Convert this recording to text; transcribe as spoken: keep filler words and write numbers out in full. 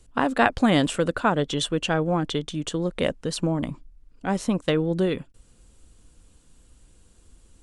I've got plans for the cottages which I wanted you to look at this morning. I think they will do.